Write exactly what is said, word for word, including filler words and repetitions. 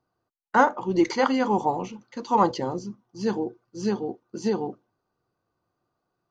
un rue des Clairières Oranges, quatre-vingt-quinze, zéro zéro zéro.